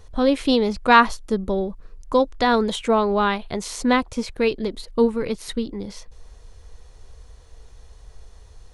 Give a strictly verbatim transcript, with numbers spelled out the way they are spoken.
Polyphemus grasped the bowl, gulped down the strong wine, and smacked his great lips over its sweetness.